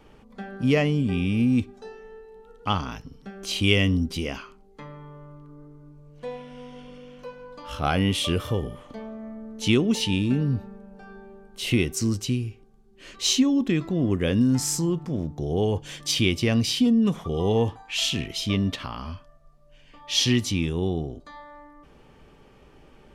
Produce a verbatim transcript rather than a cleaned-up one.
烟雨暗千家。寒食后，酒醒却咨嗟，休对故人思故国，且将新火试新茶。诗酒